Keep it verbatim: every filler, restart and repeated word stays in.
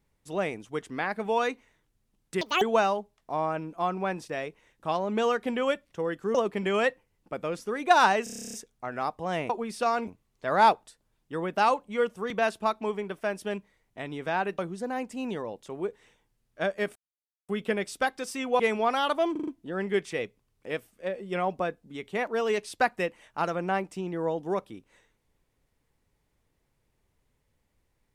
lanes, which McAvoy did very well on, on Wednesday. Colin Miller can do it. Torey Krug can do it. But those three guys are not playing. What we saw, they're out. You're without your three best puck-moving defensemen, and you've added who's a nineteen-year-old. So we, uh, if we can expect to see what game one out of him, you're in good shape. If uh, you know, but you can't really expect it out of a nineteen-year-old rookie.